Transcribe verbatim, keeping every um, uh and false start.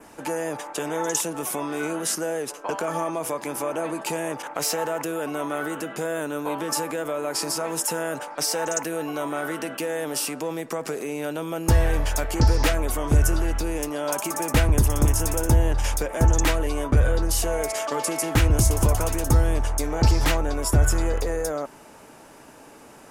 Game. Generations before me were slaves. Look at how my fucking father we came. I said I do and I married the pen. And we've been together like since I was ten. I said I do and I married the game. And she bought me property under my name. I keep it banging from here to Lithuania. I keep it banging from here to Berlin. Better than Molly and better than Sharks. Rotate to Venus, so fuck up your brain. You might keep honing and start to your ear.